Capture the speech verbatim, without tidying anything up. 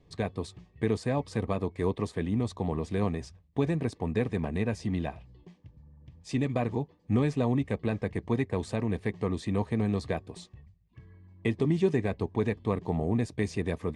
gatos, pero se ha observado que otros felinos como los leones pueden responder de manera similar. Sin embargo, no es la única planta que puede causar un efecto alucinógeno en los gatos. El tomillo de gato puede actuar como una especie de afrodisíaco